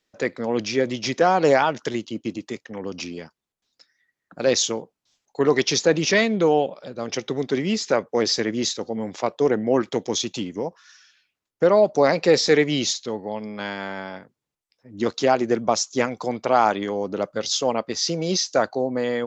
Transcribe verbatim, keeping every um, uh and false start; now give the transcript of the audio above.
tecnologia digitale e altri tipi di tecnologia. Adesso, quello che ci sta dicendo, eh, da un certo punto di vista, può essere visto come un fattore molto positivo, però può anche essere visto con eh, gli occhiali del bastian contrario della persona pessimista come